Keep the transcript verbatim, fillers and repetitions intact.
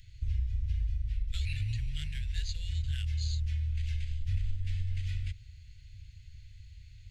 Welcome to Under This Old House.